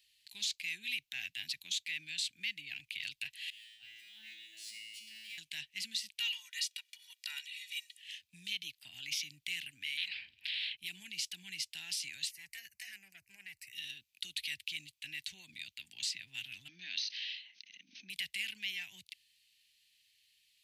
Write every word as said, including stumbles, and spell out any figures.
koskee ylipäätään, se koskee myös median kieltä. kieltä. Esimerkiksi taloudesta puhutaan hyvin medikaalisin termein ja monista monista asioista. Ja t- tähän ovat monet ö, tutkijat kiinnittäneet huomiota vuosien varrella myös. Mitä termejä otetaan?